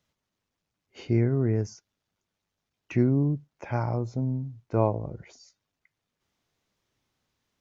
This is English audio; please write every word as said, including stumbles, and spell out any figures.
Here is two thousand dollars.